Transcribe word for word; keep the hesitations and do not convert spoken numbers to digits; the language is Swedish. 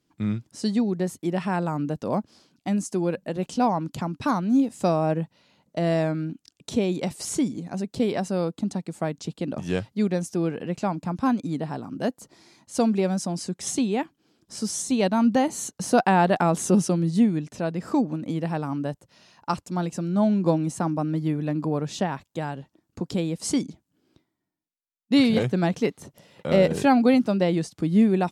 mm. så gjordes i det här landet då en stor reklamkampanj för eh, K F C, alltså, K, alltså Kentucky Fried Chicken då. Yeah. Gjorde en stor reklamkampanj i det här landet som blev en sån succé. Så sedan dess så är det alltså som jultradition i det här landet att man liksom någon gång i samband med julen går och käkar på K F C. Det är ju okay. jättemärkligt. Eh, framgår inte om det är just på julafton